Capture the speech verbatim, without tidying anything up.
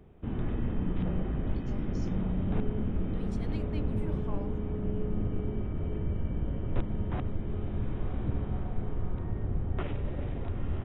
以前那那部剧好。